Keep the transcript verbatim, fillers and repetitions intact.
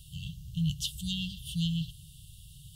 And it's free, free,